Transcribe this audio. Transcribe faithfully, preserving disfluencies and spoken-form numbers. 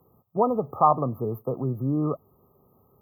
One of the problems is that we view